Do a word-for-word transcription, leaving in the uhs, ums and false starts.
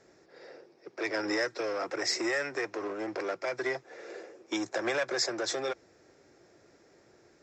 precandidato a presidente por Unión por la Patria, y también la presentación de la